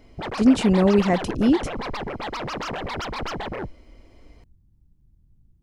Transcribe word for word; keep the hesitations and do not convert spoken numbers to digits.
Didn't you know we had to eat?